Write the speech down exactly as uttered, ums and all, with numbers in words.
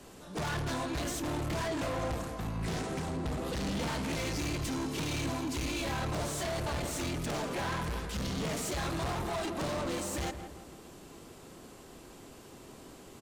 Guardo mesmo calor e acredito que um dia você vai se tocar que esse amor foi por esse